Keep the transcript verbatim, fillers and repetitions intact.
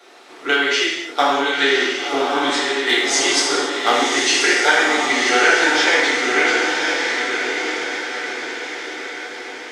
Le-au ieșit, am vorbit de concluzie, există anumite cifre care ne îngrijorează în ceea ce privește